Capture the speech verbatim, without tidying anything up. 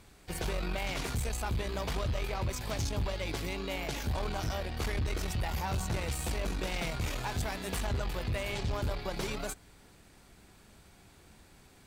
It's been mad since I've been on board. They always question where they been at. Owner of the crib, they just the house getting Sinbad. I tried to tell them, but they ain't wanna believe us.